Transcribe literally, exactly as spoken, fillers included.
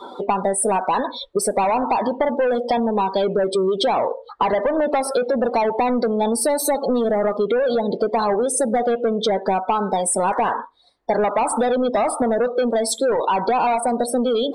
Di pantai selatan, wisatawan tak diperbolehkan memakai baju hijau. Adapun mitos itu berkaitan dengan sosok Nyi Roro Kidul yang diketahui sebagai penjaga pantai selatan. Terlepas dari mitos, menurut tim rescue ada alasan tersendiri